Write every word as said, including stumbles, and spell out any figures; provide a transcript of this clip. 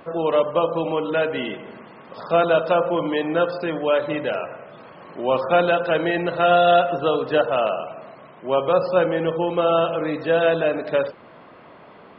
ربكم الذي خلقكم من نفس واحدة وخلق منها زوجها وبث منهما رجالا كثيرا